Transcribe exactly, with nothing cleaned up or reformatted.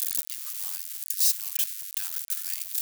dim light, starting dark grey.